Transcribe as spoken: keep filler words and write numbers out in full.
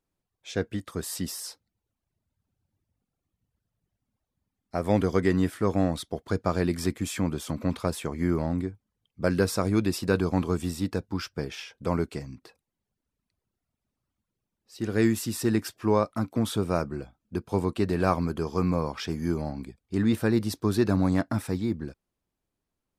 Chapitre six. Avant de regagner Florence pour préparer l'exécution de son contrat sur Yuang, Baldassario décida de rendre visite à Pushpesh, dans le Kent. S'il réussissait l'exploit inconcevable de provoquer des larmes de remords chez Yuang, il lui fallait disposer d'un moyen infaillible,